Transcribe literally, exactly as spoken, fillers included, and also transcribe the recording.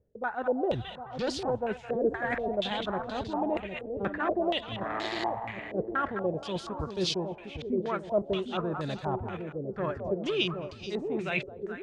by other men, just for the satisfaction of having a compliment. A compliment, a compliment is so superficial. She wants something other than a compliment. So to me, it seems like